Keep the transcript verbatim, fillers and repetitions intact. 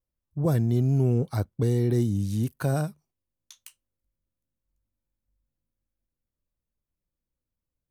wà nínú àpẹẹrẹ ìyíká.